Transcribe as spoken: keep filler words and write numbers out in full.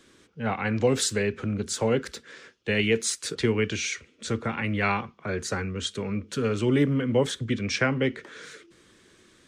ja, einen Wolfswelpen gezeugt, der jetzt theoretisch circa ein Jahr alt sein müsste. Und äh, so leben im Wolfsgebiet in Schermbeck